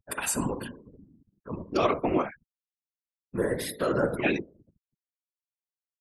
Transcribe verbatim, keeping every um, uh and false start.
احسن موديل. ده رقم واحد. ماشي. ده يعني